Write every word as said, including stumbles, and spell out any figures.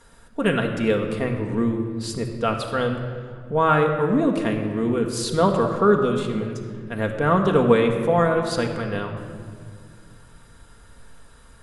What an idea of a kangaroo, sniffed Dot's friend. Why, a real kangaroo would have smelt or heard those humans and have bounded away far out of sight by now.